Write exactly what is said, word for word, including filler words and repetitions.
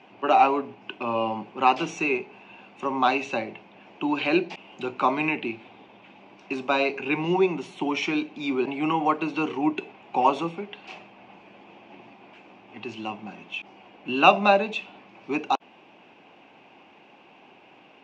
but I would um, rather say from my side, to help the community is by removing the social evil. And you know what is the root cause of it? It is love marriage. Love marriage with